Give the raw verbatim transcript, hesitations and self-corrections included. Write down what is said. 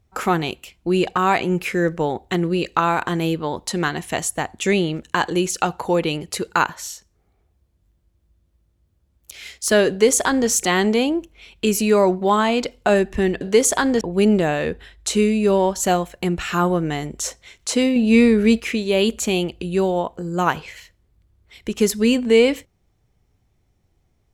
chronic, we are incurable, and we are unable to manifest that dream, at least according to us. So this understanding is your wide open, this under window to your self-empowerment, to you recreating your life. Because we live